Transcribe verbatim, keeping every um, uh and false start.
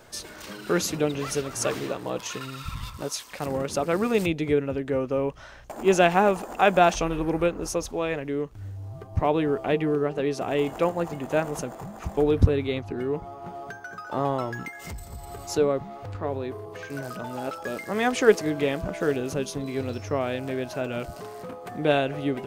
First two dungeons didn't excite me that much, and that's kind of where I stopped. I really need to give it another go, though, because I have, I bashed on it a little bit in this Let's Play, and I do probably, I do regret that, because I don't like to do that unless I've fully played a game through. Um, so I probably shouldn't have done that, but, I mean, I'm sure it's a good game. I'm sure it is. I just need to give it another try, and maybe I just had a bad view of